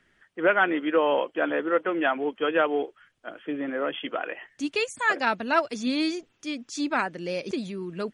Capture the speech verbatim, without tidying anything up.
ဒီဘက်ကနေပြီးတော့ပြန်လည်ပြီးတော့တုံ့ပြန်ဖို့ပြောကြဖို့စီစဉ်နေတော့ရှိပါတယ်ဒီကိစ္စကဘယ်လောက်အရေးကြီးပါသလဲ E U လုပ်